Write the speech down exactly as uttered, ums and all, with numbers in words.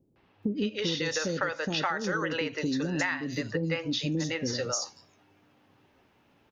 He issued a further charter related to land in the Dengie Peninsula.